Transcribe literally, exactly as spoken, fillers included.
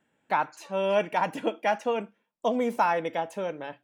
การ์ดเชิญการ์ดเชิญการ์ดเชิญต้องมีทรายในการ์ดเชิญไหม